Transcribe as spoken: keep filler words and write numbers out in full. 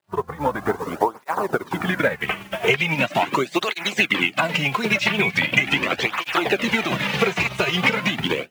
Primo detersivo ideale per cicli brevi. Elimina sporco e sudori invisibili anche in quindici minuti e ti caccia contro i cattivi odori. Freschezza incredibile.